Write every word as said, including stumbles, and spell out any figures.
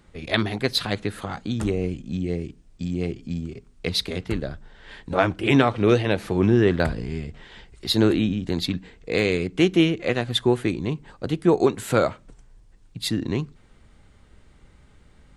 Jamen, han kan trække det fra i, i, i, i, i, i skat, eller nå, jamen, det er nok noget, han har fundet, eller øh, sådan noget i, i den stil. Øh, det er det, at der kan skuffe en, ikke? Og det gjorde ondt før i tiden, ikke?